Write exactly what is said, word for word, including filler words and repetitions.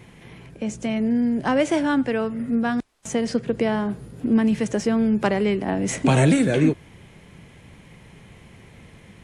Este, a veces van, pero van a hacer su propia manifestación paralela a veces. ¿Paralela? Digo.